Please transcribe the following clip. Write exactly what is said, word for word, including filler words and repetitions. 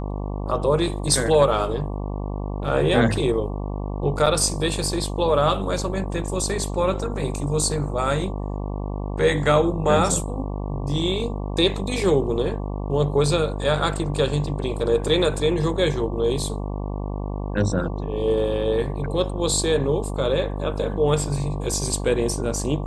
Adora explorar, né? Aí é É. aquilo. O cara se deixa ser explorado, mas ao mesmo tempo você explora também, que você vai pegar o Exato. máximo de tempo de jogo, né? Uma coisa é aquilo que a gente brinca, né? Treino é treino, jogo é jogo, não é isso? Exato. É, enquanto você é novo, cara, é, é até bom essas, essas experiências assim.